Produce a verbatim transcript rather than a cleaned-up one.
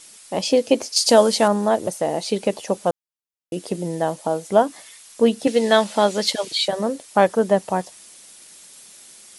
Ya, şirket içi çalışanlar mesela şirkette çok fazla iki binden fazla. Bu iki binden fazla çalışanın farklı depart